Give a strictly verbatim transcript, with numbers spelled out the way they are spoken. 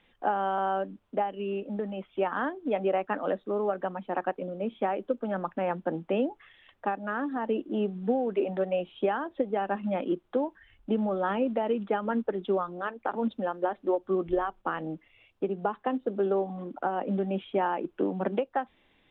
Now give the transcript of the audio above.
uh, dari Indonesia yang dirayakan oleh seluruh warga masyarakat Indonesia itu punya makna yang penting karena Hari Ibu di Indonesia sejarahnya itu dimulai dari zaman perjuangan tahun sembilan belas dua puluh delapan. Jadi bahkan sebelum uh, Indonesia itu merdeka